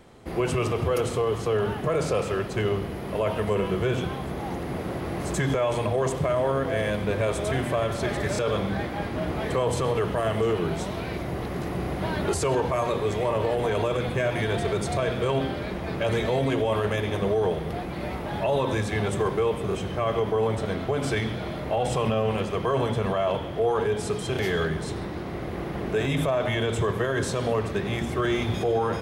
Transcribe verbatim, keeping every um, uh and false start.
which was the predecessor, predecessor to electromotive division. It's two thousand horsepower and it has two five sixty-seven twelve cylinder prime movers. The Silver Pilot was one of only eleven cab units of its type built and the only one remaining in the world. All of these units were built for the Chicago, Burlington, and Quincy, also known as the Burlington route or its subsidiaries. The E five units were very similar to the E three, four,